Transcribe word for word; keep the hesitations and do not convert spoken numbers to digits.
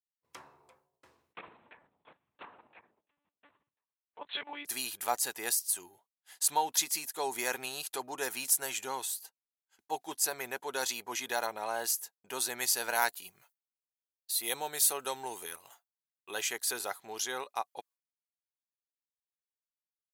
Potřebuji tvých dvacet jezdců. S mou třicítkou věrných to bude víc než dost. Pokud se mi nepodaří Božidara nalézt, do zimy se vrátím. S Jemomysl domluvil. Lešek se zachmuřil a op...